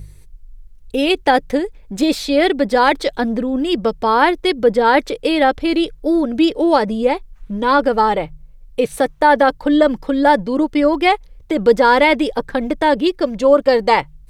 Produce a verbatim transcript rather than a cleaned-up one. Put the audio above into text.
एह् तत्थ जे शेयर बजार च अंदरूनी बपार ते बजार च हेरा फेरी हून बी होआ दी ऐ, नागवार ऐ। एह् सत्ता दा खु'ल्ल म खु'ल्ला दुरूपयोग ऐ ते बजारै दी अखंडता गी कमजोर करदा ऐ।